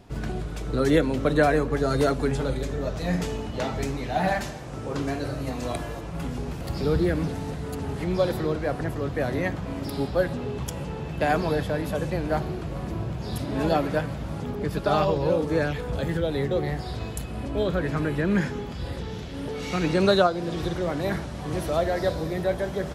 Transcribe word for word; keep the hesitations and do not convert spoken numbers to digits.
लो जी हम ऊपर जा रहे हैं, ऊपर जाके आपको इंशाल्लाह विजिट करवाते हैं। यहाँ पे नीला है और मैं नजर नहीं आऊँगा। लो जी हम जिम वाले फ्लोर पे अपने फ्लोर पे आ गए हैं ऊपर। टाइम हो गया साढ़े साढ़े तीन का, मुझे लगता कि सता हो गया, अभी थोड़ा लेट हो गए हैं। वो साढ़े सामने जिम है, हम जिम का जाके विजिट करवाने हैं। मुझे साथ जाके पूरियाँ चढ़ चढ़ के